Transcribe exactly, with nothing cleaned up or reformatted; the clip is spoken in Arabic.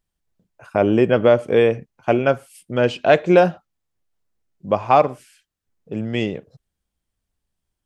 خلينا بقى في ايه، خلينا في مش أكلة بحرف الميم.